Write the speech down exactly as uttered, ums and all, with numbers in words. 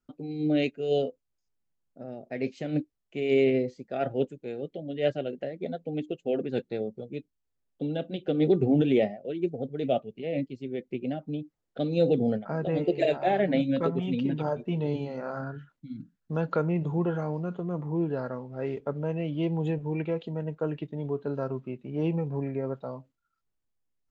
तुम एक एडिक्शन के शिकार हो चुके हो, तो मुझे ऐसा लगता है कि ना तुम इसको छोड़ भी सकते हो, क्योंकि तुमने अपनी कमी को ढूंढ लिया है। और ये बहुत बड़ी बात होती है किसी व्यक्ति की ना, अपनी कमियों को ढूंढना। तो अरे हमको क्या लगता है, अरे यार, नहीं मैं तो कुछ कमी नहीं, की मैं तो ठीक बात ही हूँ। नहीं है यार। हम्म। मैं कमी ढूंढ रहा हूँ ना, तो मैं भूल जा रहा हूँ भाई। अब मैंने ये मुझे भूल गया कि मैंने कल कितनी बोतल दारू पी थी, यही मैं भूल गया, बताओ।